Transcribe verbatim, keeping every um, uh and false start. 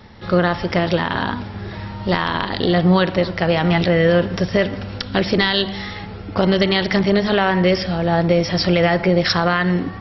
Ecográficas, la, la, las muertes que había a mi alrededor. Entonces, al final, cuando tenía las canciones hablaban de eso, hablaban de esa soledad que dejaban